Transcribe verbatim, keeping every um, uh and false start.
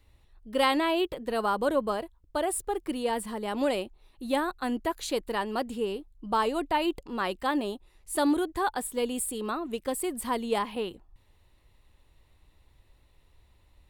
Granite द्रवाबरोबर परस्परक्रिया झाल्यामुळे या अंतहक्षेत्रांमध्ये biotite मायकाने समृद्ध असलेली सीमा विकसित झाली आहे.